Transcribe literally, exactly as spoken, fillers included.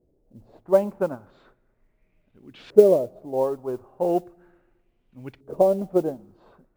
and strengthen us. It would fill us, Lord, with hope and with confidence